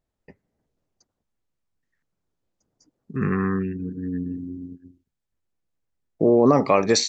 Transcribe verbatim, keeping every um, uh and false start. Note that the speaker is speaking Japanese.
うーん。こう、なんかあれです。